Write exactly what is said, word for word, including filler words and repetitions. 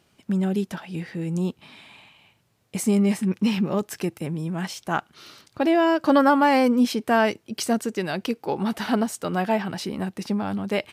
みのりというふうに エスエヌエス ネームをつけてみました。これはこの名前にしたいきさつっていうのは結構また話すと長い話になってしまうので、